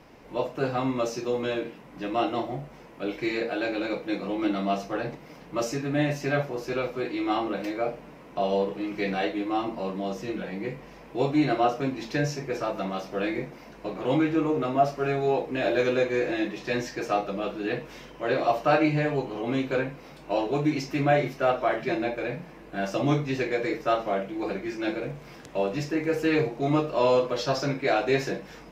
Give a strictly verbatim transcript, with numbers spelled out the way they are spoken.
वक्त हम मस्जिदों में जमा न हों बल्कि अलग अलग अपने घरों में नमाज पढ़ें। मस्जिद में सिर्फ और सिर्फ इमाम रहेगा और इनके नाइब इमाम और मौज़िन रहेंगे, वो भी नमाज में डिस्टेंस के साथ नमाज पढ़ेंगे। और घरों में जो लोग नमाज पढ़े वो अपने अलग अलग डिस्टेंस के साथ नमाज पढ़े। अफ्तारी है वो घरों में ही करें और वो भी इज्तिमाई इफ्तार पार्टियां न करें, सामूहिक जिसे कहते हैं इफ्तार पार्टी वो हरगिज न करें। और जिस तरीके से हुकूमत और प्रशासन के आदेश हैं